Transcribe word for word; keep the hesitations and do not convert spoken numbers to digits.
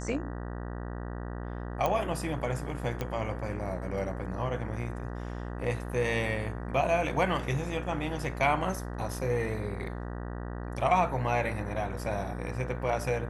¿sí? Ah, bueno, sí, me parece perfecto para lo, para la- lo de la peinadora que me dijiste. Este, vale, vale. Bueno, ese señor también hace camas, hace, trabaja con madera en general, o sea, ese te puede hacer